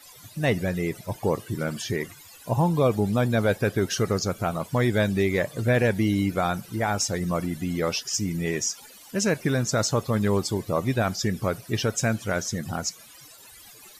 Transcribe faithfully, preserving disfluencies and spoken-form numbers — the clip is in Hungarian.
negyven év a korkülönbség. A Hangalbum Nagy Nevetetők sorozatának mai vendége Verebélyi Iván, Jászai Mari díjas színész. ezerkilencszázhatvannyolc óta a Vidám Színpad és a Centrál Színház